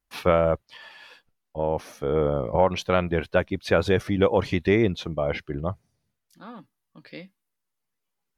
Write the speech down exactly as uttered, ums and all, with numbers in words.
äh, auf äh, Hornstrand, da gibt es ja sehr viele Orchideen zum Beispiel. Ne? Ah, okay.